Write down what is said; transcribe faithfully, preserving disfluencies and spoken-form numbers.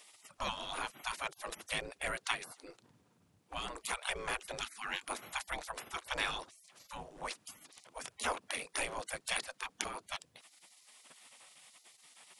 All have suffered from skin irritation. One can imagine the forever suffering from something else for weeks without being able to get at the part that